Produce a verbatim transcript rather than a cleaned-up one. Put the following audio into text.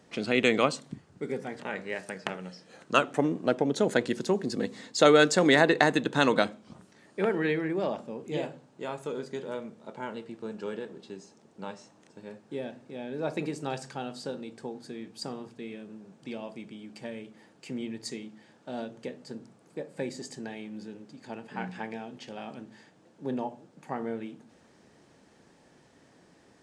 How you doing, guys? We're good, thanks. Hi, yeah, thanks for having us. No problem, no problem at all. Thank you for talking to me. So, uh, tell me, how did how did the panel go? It went really, really well, I thought. Yeah, yeah, yeah I thought it was good. Um, apparently, people enjoyed it, which is nice to hear. Yeah, yeah. I think it's nice to kind of certainly talk to some of the um, the R V B U K community, uh, get to get faces to names, and you kind of hang, mm. hang out and chill out. And we're not primarily